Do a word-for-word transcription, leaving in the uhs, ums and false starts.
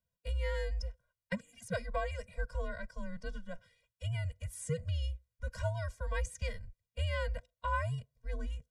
and I mean, it's about your body, like hair color, eye color, da da da. And it sent me the color for my skin. And I really